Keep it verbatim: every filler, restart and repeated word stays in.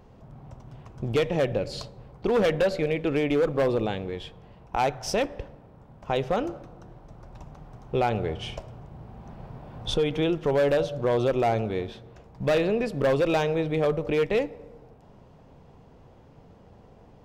Get headers. Through headers you need to read your browser language. Accept hyphen language. So it will provide us browser language. By using this browser language we have to create a